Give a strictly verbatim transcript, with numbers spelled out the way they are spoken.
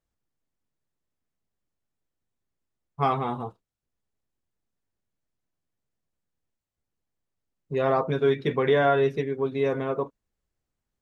हाँ हाँ हाँ। यार आपने तो इतनी बढ़िया रेसिपी बोल दिया, मेरा तो